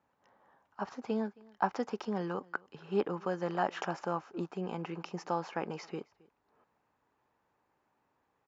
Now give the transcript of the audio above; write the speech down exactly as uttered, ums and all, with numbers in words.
After taking after taking a look, he head over the large cluster of eating and drinking stalls right next to it.